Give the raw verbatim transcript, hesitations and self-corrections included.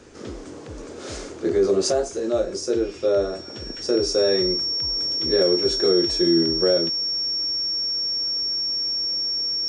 Because on a Saturday night, instead of uh, instead of saying, yeah, we'll just go to Rev